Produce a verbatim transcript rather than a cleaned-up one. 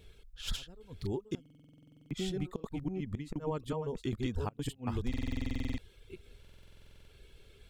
সাধারণত এই বিকল্পগুলি বেছে নেওয়ার জন্য একটি ধার্য মূল্য